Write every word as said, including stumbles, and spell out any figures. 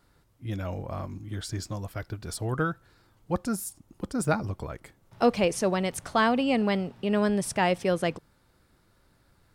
you know, um, your seasonal affective disorder. What does what does that look like? Okay, so when it's cloudy and when, you know, when the sky feels like